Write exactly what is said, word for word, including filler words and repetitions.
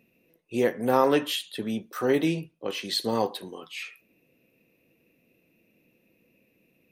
He acknowledged to be pretty, but she smiled too much.